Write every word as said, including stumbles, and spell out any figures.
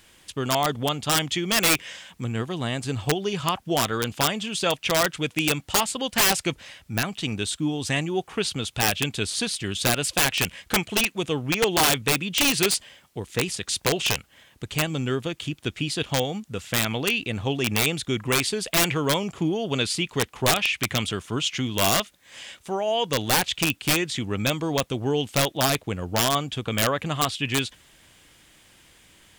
Bernard, one time too many, Minerva lands in holy hot water and finds herself charged with the impossible task of mounting the school's annual Christmas pageant to Sister's satisfaction, complete with a real live baby Jesus, or face expulsion. But can Minerva keep the peace at home, the family, in holy name's good graces, and her own cool when a secret crush becomes her first true love? For all the latchkey kids who remember what the world felt like when Iran took American hostages,